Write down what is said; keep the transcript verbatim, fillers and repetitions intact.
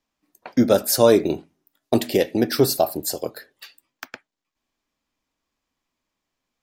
überzeugen und kehrten mit Schusswaffen zurück.